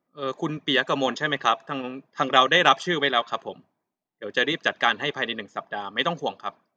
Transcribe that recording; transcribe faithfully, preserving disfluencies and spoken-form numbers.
เอ่อ คุณปิยะกมล ใช่ไหมครับ? ทาง ทางเราได้รับชื่อไว้แล้วครับผม เดี๋ยวจะรีบจัดการให้ภายใน หนึ่ง สัปดาห์ ไม่ต้องห่วงครับ